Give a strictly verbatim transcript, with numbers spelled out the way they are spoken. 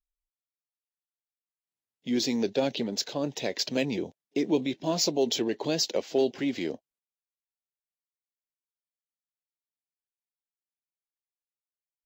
Using the document's context menu, it will be possible to request a full preview.